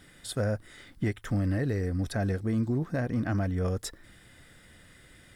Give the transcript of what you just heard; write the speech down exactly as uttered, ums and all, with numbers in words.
و یک تونل متعلق به این گروه در این عملیات